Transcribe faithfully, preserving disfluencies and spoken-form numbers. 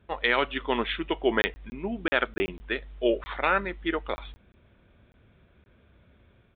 è oggi conosciuto come nube ardente o frane piroclastico.